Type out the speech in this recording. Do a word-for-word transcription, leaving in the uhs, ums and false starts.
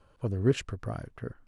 for the rich proprietor.